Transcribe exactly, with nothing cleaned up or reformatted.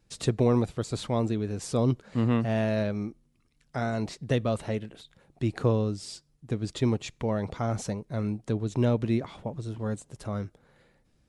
to Bournemouth versus Swansea with his son, mm-hmm. um, and they both hated it because there was too much boring passing and there was nobody, oh, what was his words at the time?